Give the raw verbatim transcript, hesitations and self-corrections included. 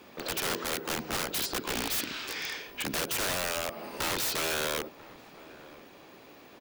pentru cei care compun aceste comisii. Și de aceea o să